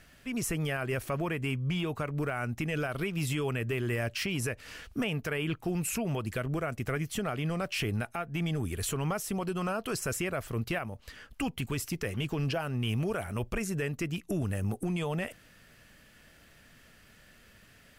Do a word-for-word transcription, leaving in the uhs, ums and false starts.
Primi segnali a favore dei biocarburanti nella revisione delle accise, mentre il consumo di carburanti tradizionali non accenna a diminuire. Sono Massimo De Donato e stasera affrontiamo tutti questi temi con Gianni Murano, presidente di UNEM, Unione